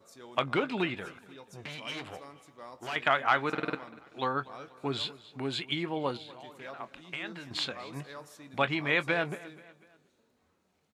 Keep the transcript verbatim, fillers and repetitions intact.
a good leader be evil. Like I, I would, Hitler was was evil as and insane, but he may have been